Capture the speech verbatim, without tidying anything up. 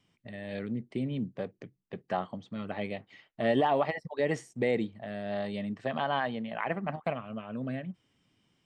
آه روني التاني ب- ب- بتاع خمسمية ولا حاجه. آه لا، واحد اسمه جاريس باري. آه يعني انت فاهم، انا يعني عارف المعلومه كان مع المعلومه يعني.